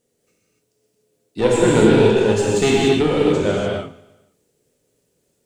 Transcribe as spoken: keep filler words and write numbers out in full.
Jeg føler lidt, at kreativitet dør lidt her.